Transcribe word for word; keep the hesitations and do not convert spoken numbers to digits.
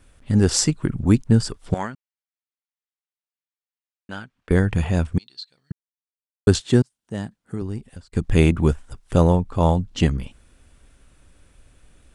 And the secret weakness of Florence, not bear to have me discover, was just that early escapade with the fellow called Jimmy.